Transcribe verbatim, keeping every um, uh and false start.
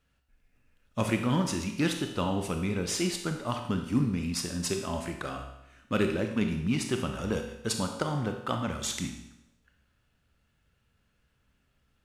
Afrikaans is die eerste taal van meer as ses komma agt miljoen mense in Suid-Afrika, maar dit lyk my die meeste van hulle is maar taamlik kameraskien.